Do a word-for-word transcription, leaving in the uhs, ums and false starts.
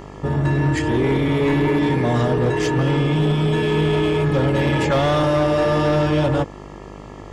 श्री महालक्ष्मी गणेशाय नमः।